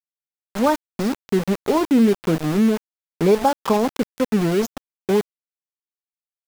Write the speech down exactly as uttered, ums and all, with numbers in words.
Voici que du haut d'une colline, les bacchantes curieuses